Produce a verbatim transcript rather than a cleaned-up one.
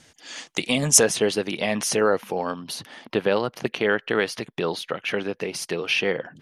The ancestors of the Anseriformes developed the characteristic bill structure that they still share.